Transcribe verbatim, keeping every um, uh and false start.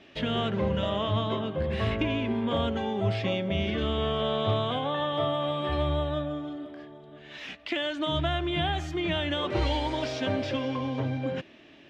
Csarunak immanósi miak Kes novem jes miaj na promotion čum